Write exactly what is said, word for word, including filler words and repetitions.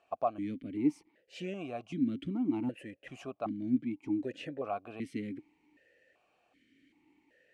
아빠는 요파리스 시행 야주 마투나 나라수의 투쇼다 몽비 중고 첨보라 그래서